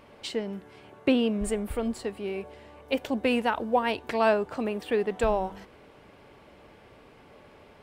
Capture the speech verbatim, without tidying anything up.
beams in front of you. It'll be that white glow coming through the door.